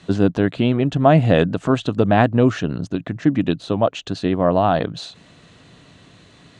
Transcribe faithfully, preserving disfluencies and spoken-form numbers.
was that there came into my head the first of the mad notions that contributed so much to save our lives.